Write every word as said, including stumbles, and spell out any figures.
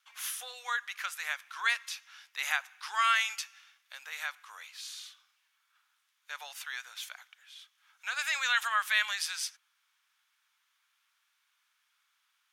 forward because they have grit, they have grind, and they have grace. They have all three of those factors. Another thing we learn from our families is